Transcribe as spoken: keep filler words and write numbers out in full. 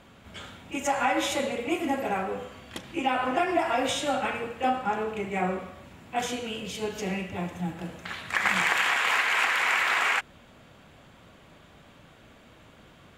तिचं आयुष्य निर्विघ्न करावं, तिला उदंड आयुष्य आणि उत्तम आरोग्य द्यावं अशी मी ईश्वर चरणी प्रार्थना करते.